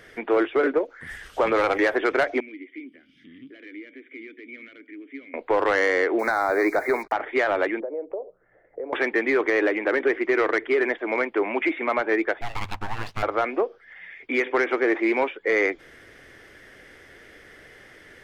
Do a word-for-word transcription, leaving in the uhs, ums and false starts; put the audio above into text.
todo el sueldo, cuando la realidad es otra y muy distinta. La realidad es que yo tenía una retribución por eh, una dedicación parcial al ayuntamiento. Hemos entendido que el ayuntamiento de Fitero requiere en este momento muchísima más dedicación de lo que podemos estar dando, y es por eso que decidimos... Eh,